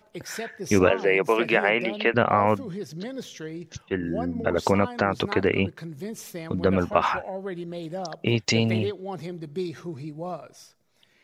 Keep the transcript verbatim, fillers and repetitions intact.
يبقى زي برج عالي كده، اقعد في البلكونة بتاعته كده ايه قدام البحر. ايه تاني؟